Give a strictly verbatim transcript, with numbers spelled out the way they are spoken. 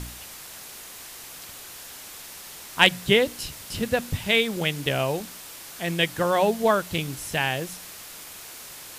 I get to the pay window, and the girl working says,